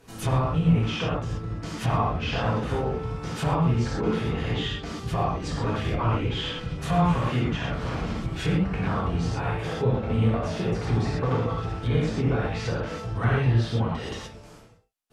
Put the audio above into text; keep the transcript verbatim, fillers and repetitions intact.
Far in die Stadt. Far stell vor. Far wie es gut für dich ist. Far wie es gut für alle ist. Far for Future. Find genau dieses Life und mehr als vierzigtausend Produkte. Jetzt bei Bikesurf. Riders Wanted.